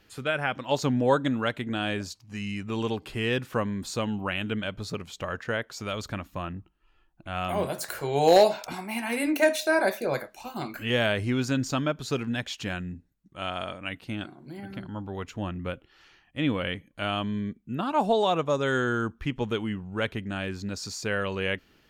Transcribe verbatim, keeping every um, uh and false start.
So that happened. Also, Morgan recognized the the little kid from some random episode of Star Trek, so that was kind of fun. Um, oh, that's cool. Oh, man, I didn't catch that. I feel like a punk. Yeah, he was in some episode of Next Gen, uh, and I can't oh, I can't remember which one. But anyway, um, not a whole lot of other people that we recognize necessarily. I,